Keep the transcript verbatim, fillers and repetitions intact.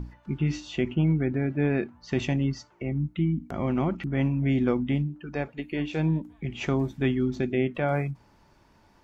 it is checking whether the session is empty or not. When we logged into the application, it shows the user data